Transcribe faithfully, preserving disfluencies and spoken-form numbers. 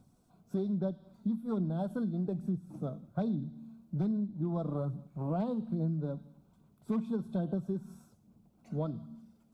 saying that if your nasal index is uh, high, then your uh, rank in the social status is one.